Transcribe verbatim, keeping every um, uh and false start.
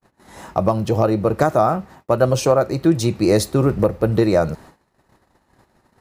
Abang Johari berkata, pada mesyuarat itu G P S turut berpendirian.